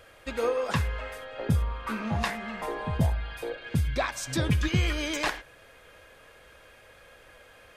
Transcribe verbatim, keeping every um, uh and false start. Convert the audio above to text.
Go. Mm. Gots to get